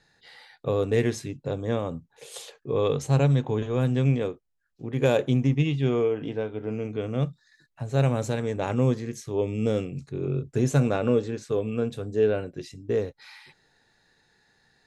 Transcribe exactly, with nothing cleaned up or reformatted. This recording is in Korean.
어, 내릴 수 있다면 어, 사람의 고유한 영역, 우리가 인디비주얼이라 그러는 거는 한 사람 한 사람이 나누어질 수 없는 그 더 이상 나누어질 수 없는 존재라는 뜻인데